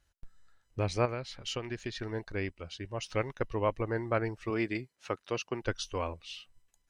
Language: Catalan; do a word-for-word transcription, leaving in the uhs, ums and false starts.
Les dades són difícilment creïbles i mostren que probablement van influir-hi factors contextuals.